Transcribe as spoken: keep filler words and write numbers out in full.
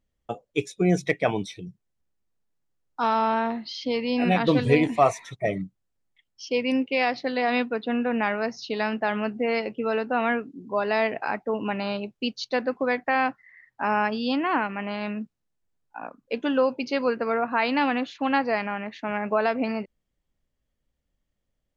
এক্সপিরিয়েন্সটা কেমন ছিল? আহ সেদিন মানে একদম আসলে ভেরি ফার্স্ট টাইম। সেদিনকে আসলে আমি প্রচন্ড নার্ভাস ছিলাম। তার মধ্যে কি বলতো, আমার গলার আটো মানে পিচটা তো খুব একটা আহ ইয়ে না, মানে আহ, একটু লো পিচে বলতে পারো, হাই না, মানে শোনা যায় না, অনেক সময় গলা ভেঙে যায়।